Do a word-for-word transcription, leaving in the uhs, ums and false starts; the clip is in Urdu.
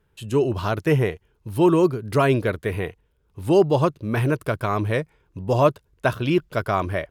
جو ابھارتے ہیں وہ لوگ ڈرائنگ کرتے ہیں وہ بہت محنت کا کام ہے بہت تخلیق کا کام ہے.